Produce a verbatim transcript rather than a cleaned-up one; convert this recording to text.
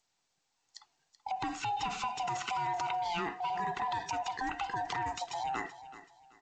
I pezzetti effetti da schermo mio vengono prodotti anticorpi contro l'antichino.